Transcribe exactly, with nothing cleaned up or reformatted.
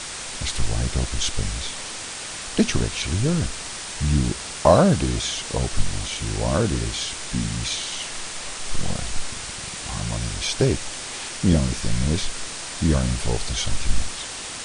as the wide open space that you actually are. You are this openness, you are this peace or harmonious state. The only thing is, we are involved in something else.